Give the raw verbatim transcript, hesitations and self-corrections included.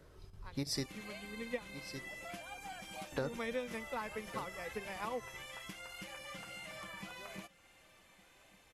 อีสิทธิ์วันนี้หรือยังอีสิทธิ์รู้ไหมเรื่องนั้นกลายเป็นข่าวใหญ่ไปแล้ว